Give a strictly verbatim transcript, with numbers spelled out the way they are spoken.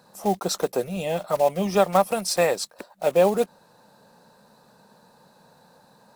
Fuques que tenia amb el meu germà Francesc, a veure